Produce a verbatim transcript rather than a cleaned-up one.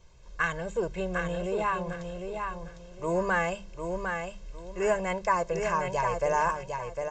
อ่านหนังสือพิมพ์วันนี้หรือยังวันนี้หรือยังรู้ไหมรู้ไหมเรื่องนั้นกลายเป็นข่าวใหญ่ไปแล้ว